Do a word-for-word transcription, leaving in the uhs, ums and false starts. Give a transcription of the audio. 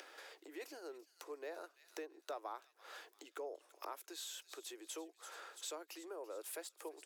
I virkeligheden på nær den, der var i går aftes på T V to, så har klima jo været et fast punkt